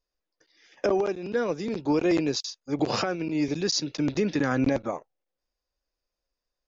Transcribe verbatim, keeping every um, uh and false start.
Awal-nna d ineggura-ines deg uxxam n yidles n temdint n Ɛennaba.